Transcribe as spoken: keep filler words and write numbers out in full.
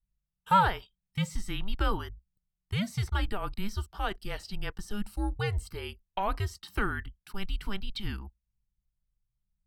Hi, this is Amy Bowen. This is my Dog Days of Podcasting episode for Wednesday, August third, twenty twenty-two.